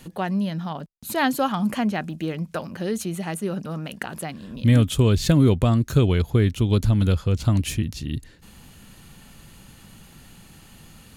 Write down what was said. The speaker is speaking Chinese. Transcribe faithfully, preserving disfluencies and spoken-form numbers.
观念哈，虽然说好像看起来比别人懂，可是其实还是有很多的美感在里面。没有错，像我有帮客委会做过他们的合唱曲集。